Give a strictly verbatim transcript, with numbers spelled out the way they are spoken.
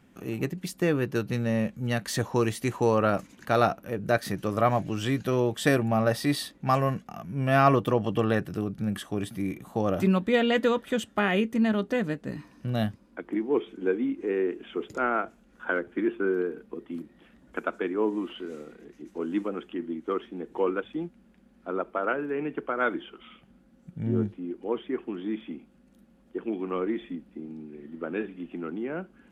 Γιατί πιστεύετε ότι είναι μια ξεχωριστή χώρα? Καλά, εντάξει, το δράμα που ζει το ξέρουμε, αλλά εσείς μάλλον με άλλο τρόπο το λέτε ότι είναι ξεχωριστή χώρα. Την οποία λέτε όποιος πάει την ερωτεύεται. Ναι. Ακριβώς, δηλαδή ε, σωστά χαρακτηρίσατε ότι κατά περιόδους ε, ο Λίβανος και η Αιγυπτός είναι κόλαση, αλλά παράλληλα είναι και παράδεισος. Mm. Διότι όσοι έχουν ζήσει και έχουν γνωρίσει την λιβανέζικη κοινωνία